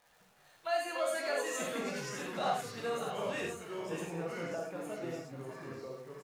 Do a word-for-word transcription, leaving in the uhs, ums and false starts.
Mas e você que assiste vídeo, você não tá assistindo tudo isso? Vocês não quero saber.